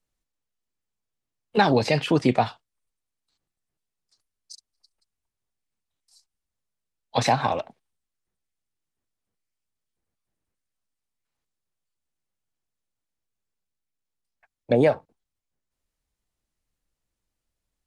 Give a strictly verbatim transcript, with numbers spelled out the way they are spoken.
那我先出题吧，我想好了。没有。